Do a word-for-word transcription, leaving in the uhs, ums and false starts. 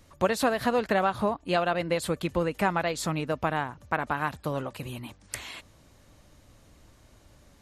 Por eso ha dejado el trabajo y ahora vende su equipo de cámara y sonido para, para pagar todo lo que viene.